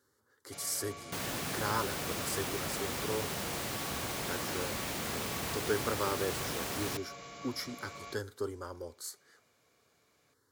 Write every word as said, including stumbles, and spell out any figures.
keď sedí kráľ, ktorý sedí na svojom tróne. Takže toto je prvá vec, že Ježiš učí ako ten, ktorý má moc.